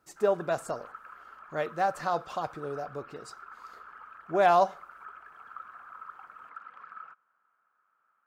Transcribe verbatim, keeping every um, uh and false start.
still the bestseller, right? That's how popular that book is. Well,